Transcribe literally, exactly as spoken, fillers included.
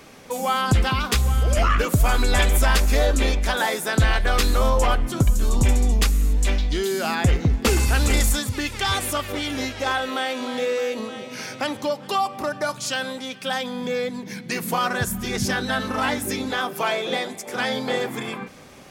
Water. The farmlands are chemicalized and I don't know what to do. Yeah, I. And this is because of illegal mining and cocoa production declining, deforestation and rising of violent crime every